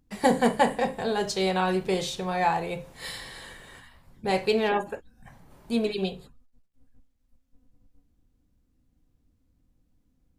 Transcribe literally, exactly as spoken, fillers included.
La cena di pesce magari. Beh, quindi nella sta- dimmi, dimmi.